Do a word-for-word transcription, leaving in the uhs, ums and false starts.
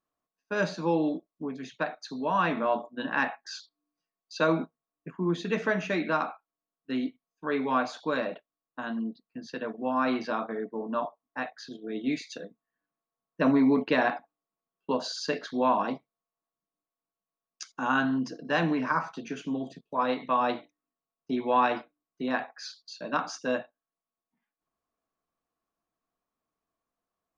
first of all, with respect to y rather than x. So if we were to differentiate that, the three y squared, and consider y is our variable, not x as we're used to, then we would get plus six y, and then we have to just multiply it by dy dx. So that's the